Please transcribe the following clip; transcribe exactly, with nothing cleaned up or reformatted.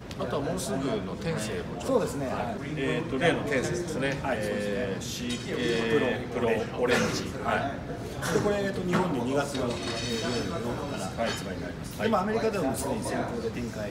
あとはもうすぐの天性もそうですね。えっと例の天性ですね。はい。えー、シーケー プロオレンジ。はい。でこれえっと日本でにがつのよっかから発売になります。今アメリカではもうすでに先行で展開